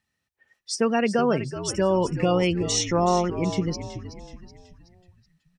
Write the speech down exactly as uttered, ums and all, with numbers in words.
Still got it going. Still going strong into this